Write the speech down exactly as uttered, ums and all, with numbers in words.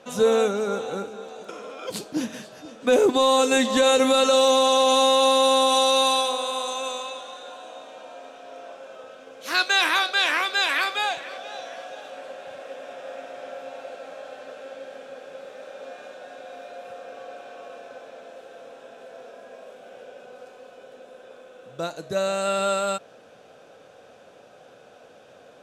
مهمان کربلا همه همه همه همه بعد